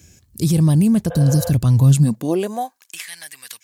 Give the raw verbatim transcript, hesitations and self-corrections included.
Οι Γερμανοί μετά τον Δεύτερο Παγκόσμιο Πόλεμο είχαν αντιμετωπίσει